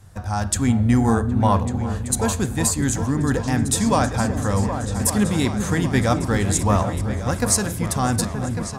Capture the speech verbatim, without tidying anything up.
iPad to a newer model. Especially with this year's rumored M two iPad Pro, it's going to be a pretty big upgrade as well. Like I've said a few times,